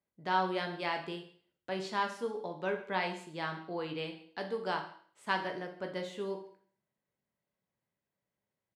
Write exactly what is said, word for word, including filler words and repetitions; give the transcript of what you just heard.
ꯗꯥꯎ ꯌꯥꯝ ꯌꯥꯗꯦ, ꯄꯩꯁꯥꯁꯨ ꯑꯣꯕꯔ ꯄ꯭ꯔꯥꯏꯁ ꯌꯥꯝ ꯑꯣꯏꯔꯦ, ꯑꯗꯨꯒ ꯁꯥꯒꯠꯂꯛꯄꯗꯁꯨ